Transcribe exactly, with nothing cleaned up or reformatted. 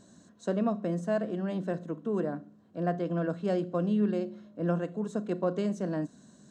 Solemos pensar en una infraestructura, en la tecnología disponible, en los recursos que potencian la